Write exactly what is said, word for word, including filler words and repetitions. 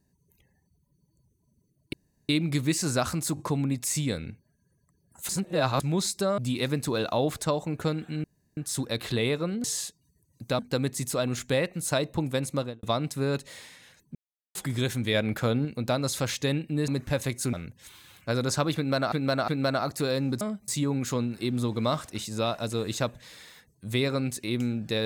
eben gewisse Sachen zu kommunizieren. Was sind Muster, die eventuell auftauchen könnten, zu erklären, damit sie zu einem späten Zeitpunkt, wenn es mal relevant wird, aufgegriffen werden können und dann das Verständnis mit perfektionieren. Also das habe ich mit meiner, mit meiner, mit meiner aktuellen Beziehung schon ebenso gemacht. Ich sah, also ich habe während eben der